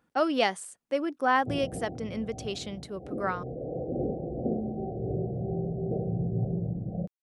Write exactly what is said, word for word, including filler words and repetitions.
Oh, yes, they would gladly accept an invitation to a pogrom.